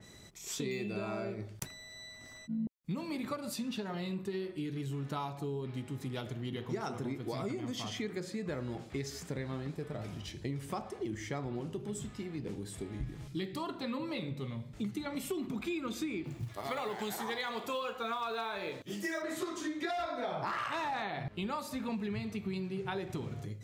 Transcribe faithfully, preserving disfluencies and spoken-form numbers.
Sì, dai. Non mi ricordo sinceramente il risultato di tutti gli altri video. Gli altri? Wow, io invece fatto. circa sì ed erano estremamente tragici. E infatti ne usciamo molto positivi da questo video. Le torte non mentono. Il tiramisù un pochino sì, ah. però lo consideriamo torta, no dai. Il tiramisù ci inganna. ah. Eh, i nostri complimenti quindi alle torte.